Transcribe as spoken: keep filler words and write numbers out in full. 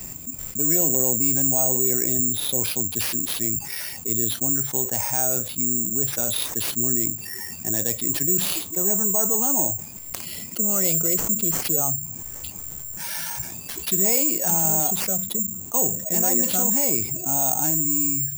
the real world, even while we are in social distancing. It is wonderful to have you with us this morning, and I'd like to introduce the Reverend Barbara Lemmel. Good morning, grace and peace to y'all. Today, uh, yourself too. Oh, and I'm Mitchell Hay. Uh, I'm the